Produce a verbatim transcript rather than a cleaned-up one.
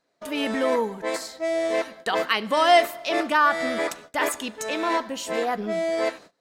Wie Blut. Doch ein Wolf im Garten, das gibt immer Beschwerden.